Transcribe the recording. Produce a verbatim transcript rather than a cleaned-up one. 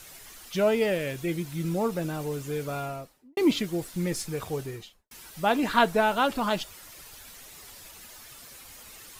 جای دیوید گیلمور بنوازه و نمیشه گفت مثل خودش، ولی حداقل تا هشت